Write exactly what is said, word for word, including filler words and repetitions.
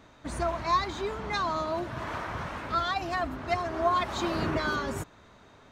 So as you know, I have been watching uh,